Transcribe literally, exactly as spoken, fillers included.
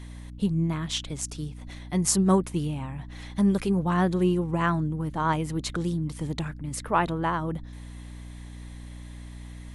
He gnashed his teeth, and smote the air, and looking wildly round with eyes which gleamed through the darkness, cried aloud,